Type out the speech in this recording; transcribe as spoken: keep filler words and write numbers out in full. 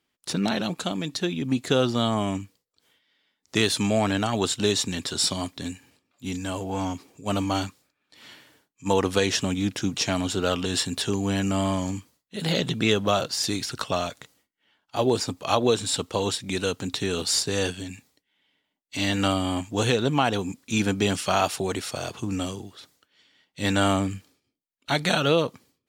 Tonight I'm coming to you because um this morning I was listening to something, you know, um one of my motivational YouTube channels that I listen to, and um it had to be about six o'clock. I wasn't I wasn't supposed to get up until seven. And uh well hell, it might have even been five forty five, who knows. And um I got up